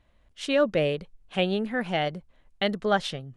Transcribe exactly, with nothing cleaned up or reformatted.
She obeyed, hanging her head and blushing.